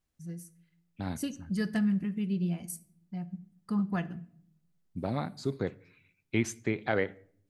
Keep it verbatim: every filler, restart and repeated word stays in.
Entonces, Claro. sí, yo también preferiría eso. O sea, concuerdo. Va, va, súper. Este, a ver.